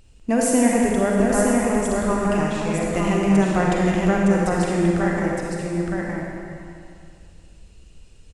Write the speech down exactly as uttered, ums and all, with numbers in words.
No sooner had the door of no sooner had the door called the cashier than Henry Dunbar turned and abruptly to his junior partner.